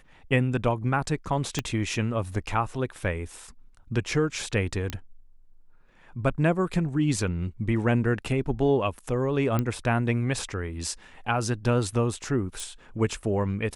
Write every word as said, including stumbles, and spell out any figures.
In the dogmatic constitution of the Catholic faith, the Church stated, "But never can reason be rendered capable of thoroughly understanding mysteries as it does those truths which form its